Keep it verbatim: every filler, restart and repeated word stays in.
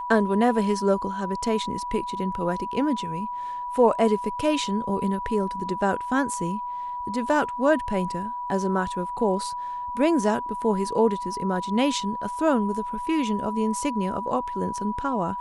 and whenever his local habitation is pictured in poetic imagery, for edification or in appeal to the devout fancy, the devout word-painter, as a matter of course, brings out before his auditor's imagination a throne with a profusion of the insignia of opulence and power,